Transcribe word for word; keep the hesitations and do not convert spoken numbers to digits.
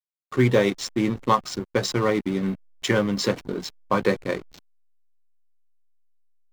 predates the influx of Bessarabian German settlers by decades.